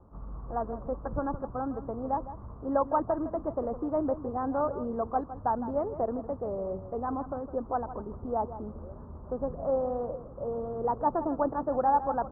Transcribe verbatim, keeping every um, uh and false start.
las dieciséis personas que fueron detenidas, y lo cual permite que se les siga investigando y lo cual también permite que tengamos todo el tiempo a la policía aquí. Entonces, eh, eh, la casa se encuentra asegurada por la